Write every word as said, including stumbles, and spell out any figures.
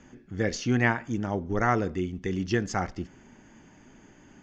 versiunea inaugurală de inteligență artificială